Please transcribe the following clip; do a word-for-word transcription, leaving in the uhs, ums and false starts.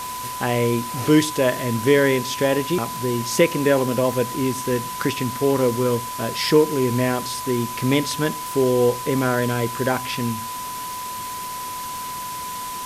a booster and variant strategy. Uh, the second element of it is that Christian Porter will uh, shortly announce the commencement for mRNA production